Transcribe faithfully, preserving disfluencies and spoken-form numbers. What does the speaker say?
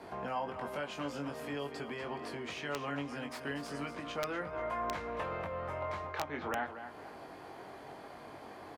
and all the professionals in the field to be able to share learnings and experiences with each other. Companies react